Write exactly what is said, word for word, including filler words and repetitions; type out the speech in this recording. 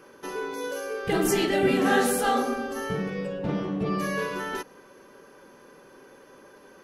Come see the rehearsal.